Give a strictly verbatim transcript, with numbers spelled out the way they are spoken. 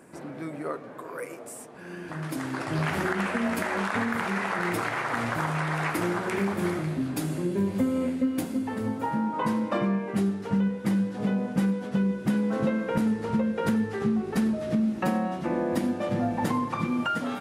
Some New York greats.